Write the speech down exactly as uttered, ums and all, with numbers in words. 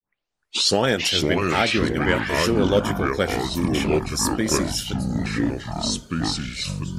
Science has been arguing about the zoological classification of the species for